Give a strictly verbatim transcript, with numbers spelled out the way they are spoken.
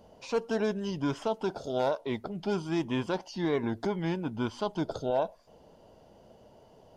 La châtellenie de Sainte-Croix est composée des actuelles communes de Sainte-Croix,